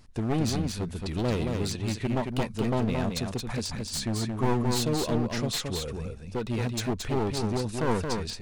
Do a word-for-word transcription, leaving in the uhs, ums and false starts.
The reason for the delay was that he could not get the money out of the peasants who had grown so untrustworthy that he had to appeal to the authorities.